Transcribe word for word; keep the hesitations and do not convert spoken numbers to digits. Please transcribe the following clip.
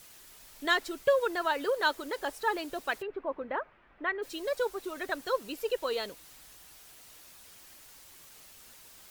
నా చుట్టూ ఉన్నవాళ్ళు నాకున్న కష్టాలేంటో పట్టించుకోకుండా నన్ను చిన్నచూపు చూడటంతో విసిగిపోయాను.